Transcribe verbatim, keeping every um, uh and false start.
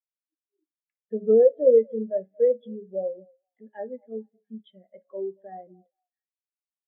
The words were written by Fred U. Walsh, an agriculture teacher at Gold's End.